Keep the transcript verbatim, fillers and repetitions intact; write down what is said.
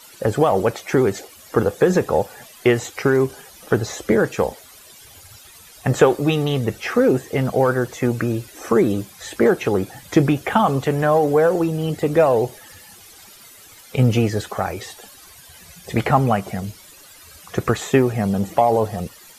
as well. What's true is for the physical is true for the spiritual. And so we need the truth in order to be free spiritually, to become, to know where we need to go in Jesus Christ, to become like Him, to pursue Him and follow Him.